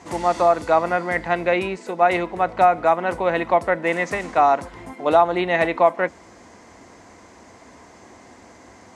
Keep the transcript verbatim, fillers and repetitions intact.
हुकूमत और गवर्नर में ठन गई। सूबाई हुकूमत का गवर्नर को हेलीकॉप्टर देने से इनकार। गुलाम अली ने हेलीकॉप्टर